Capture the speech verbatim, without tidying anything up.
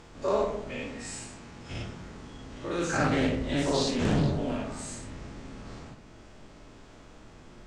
と A です。これを使って演奏してみたいと思います。